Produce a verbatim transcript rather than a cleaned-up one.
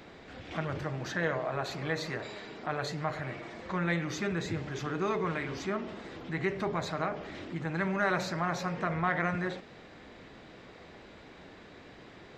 a nuestros museos, a las iglesias, a las imágenes, con la ilusión de siempre, sobre todo con la ilusión de que esto pasará y tendremos una de las Semanas Santas más grandes